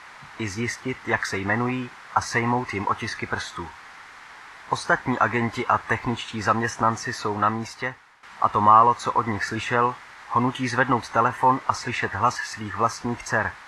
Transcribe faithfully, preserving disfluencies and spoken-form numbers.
i zjistit, jak se jmenují a sejmout jim otisky prstů. Ostatní agenti a techničtí zaměstnanci jsou na místě a to málo, co od nich slyšel, ho nutí zvednout telefon a slyšet hlas svých vlastních dcer,